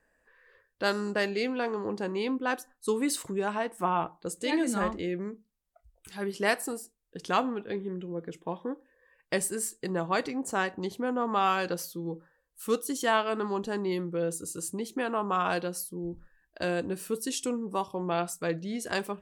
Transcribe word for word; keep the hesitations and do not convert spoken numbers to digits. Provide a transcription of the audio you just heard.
dann dein Leben lang im Unternehmen bleibst, so wie es früher halt war. Das Ding ja, genau. ist halt eben, habe ich letztens, ich glaube, mit irgendjemandem drüber gesprochen, es ist in der heutigen Zeit nicht mehr normal, dass du vierzig Jahre in einem Unternehmen bist. Es ist nicht mehr normal, dass du äh, eine vierzig-Stunden-Woche machst, weil die ist einfach